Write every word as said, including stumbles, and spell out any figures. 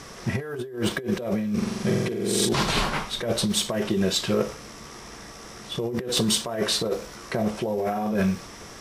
Hare's ear is good. I mean, it gets, it's got some spikiness to it. So we'll get some spikes that kind of flow out, and